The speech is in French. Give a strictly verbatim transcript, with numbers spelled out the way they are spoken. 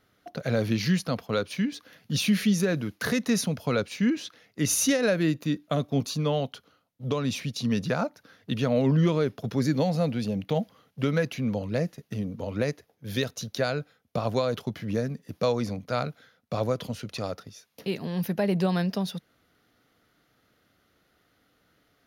Elle avait juste un prolapsus. Il suffisait de traiter son prolapsus. Et si elle avait été incontinente dans les suites immédiates, eh bien, on lui aurait proposé dans un deuxième temps de mettre une bandelette, et une bandelette verticale par voie rétropubienne et pas horizontale par voie transobturatrice. Et on ne fait pas les deux en même temps sur